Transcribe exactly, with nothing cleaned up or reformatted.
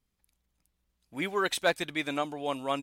We were expected to be the number one run